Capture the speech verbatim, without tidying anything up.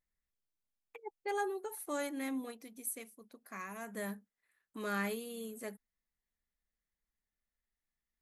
Ela nunca foi, né, muito de ser futucada, mas